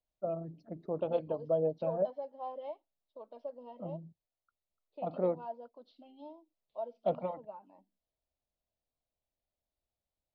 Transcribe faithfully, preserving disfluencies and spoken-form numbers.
अ, एक छोटा सा देखो, डब्बा जैसा है। छोटा सा घर है, छोटा सा घर है, अम, खिड़की अखरोट। दरवाजा कुछ नहीं है, और इसके अंदर अखरोट। खजाना है।